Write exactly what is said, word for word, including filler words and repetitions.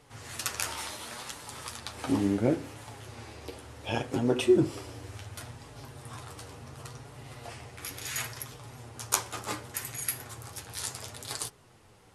Okay. Pack number two.